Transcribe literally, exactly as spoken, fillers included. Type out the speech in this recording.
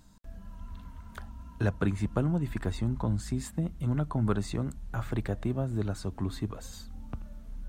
La principal modificación consiste en una conversión a fricativas de las oclusivas.